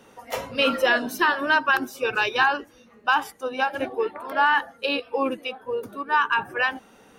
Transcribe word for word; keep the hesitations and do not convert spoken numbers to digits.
Mitjançant una pensió reial, va estudiar agricultura i horticultura a França i Itàlia.